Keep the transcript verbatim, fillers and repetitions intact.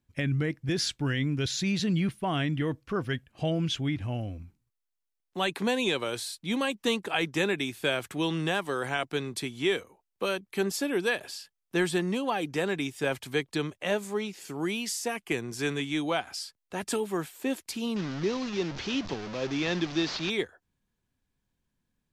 and make this spring the season you find your perfect home sweet home. Like many of us, you might think identity theft will never happen to you. But consider this. There's a new identity theft victim every three seconds in the U S That's over fifteen million people by the end of this year.